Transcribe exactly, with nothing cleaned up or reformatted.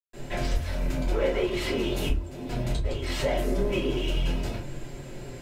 Where they see, they send me.